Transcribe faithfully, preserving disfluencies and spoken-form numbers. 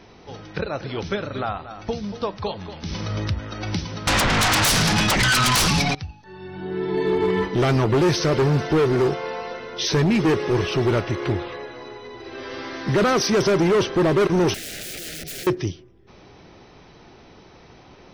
radio perla punto com. La nobleza de un pueblo se mide por su gratitud. Gracias a Dios por habernos de ti.